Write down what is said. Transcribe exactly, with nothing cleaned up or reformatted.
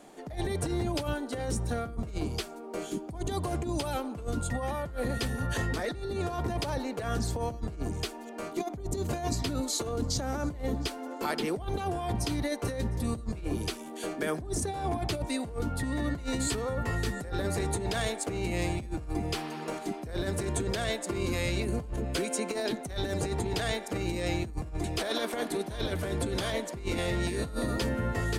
Anything you want, just tell me. Kojo go do am, don't worry. My lily of the valley dance for me. Your pretty face looks so charming. I dey wonder what you dey take to me. But who say what do be want to me? So tell them say tonight me and you. Tell them say tonight me and you. Pretty girl, tell them say tonight me and you. Tell a friend to tell a friend tonight me and you.